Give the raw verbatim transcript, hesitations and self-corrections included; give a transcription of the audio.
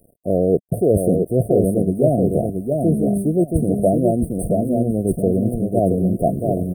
呃破损之后的那个样子，就是其实就是还原挺还原的那个九零年代的那种感觉。